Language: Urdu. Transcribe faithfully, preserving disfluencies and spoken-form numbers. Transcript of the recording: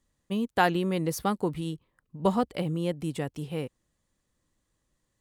میں تعلیم نسواں کو بھی بہت اہمیت دی جاتی ہے۔